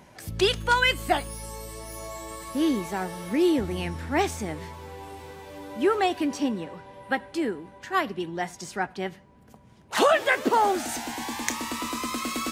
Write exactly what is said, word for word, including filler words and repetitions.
Speak for itself. These are really impressive. You may continue, but do try to be less disruptive. Hold that pose!